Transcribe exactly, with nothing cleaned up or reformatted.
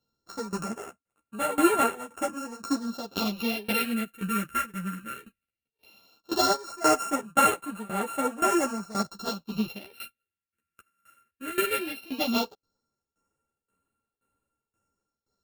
But yeah, I couldn't even keep himself on board long enough to be a part of the game. So the other staff sent back to jail, so William was left to talk to D K. William lifted them up